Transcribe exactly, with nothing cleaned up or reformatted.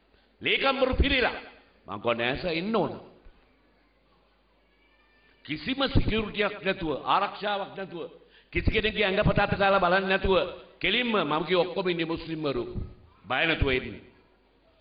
ලේකම්වරු පිළිලා මම කියන්නේ ඇස එන්න ඕන. කිසිම සිකියුරිටියක් නැතුව ආරක්ෂාවක් නැතුව කිසි කෙනෙක්ගේ ඇඟපත අත කාලා බලන්නේ නැතුව කෙලින්ම මම කිය ඔක්කොම ඉන්නේ මුස්ලිම්වරු බය නැතුව ඉන්නේ.